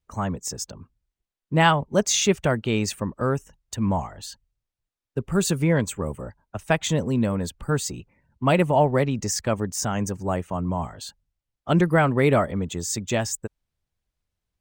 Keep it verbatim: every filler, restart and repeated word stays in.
climate system. Now, let's shift our gaze from Earth to Mars. The Perseverance rover, affectionately known as Percy, might have already discovered signs of life on Mars. Underground radar images suggest that